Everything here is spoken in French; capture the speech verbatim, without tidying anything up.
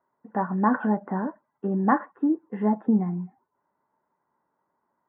par Marjatta et Martti Jatinen.